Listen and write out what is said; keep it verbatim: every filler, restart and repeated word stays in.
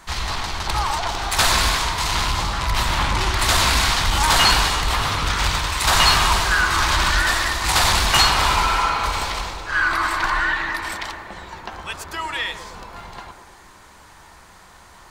Let's do this!